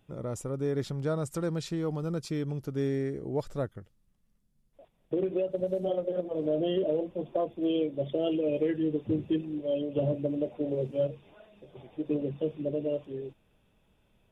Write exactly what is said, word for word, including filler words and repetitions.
را سره د ریشم جان ستړي مشي او مننه چې موږ ته د وخت راکړ. ډېر زیات مننه لرم مرداني اول خو تاسو د بشال ریډیو د کوم ټیم یو ځهاد مننه کوم او چې تاسو د مننه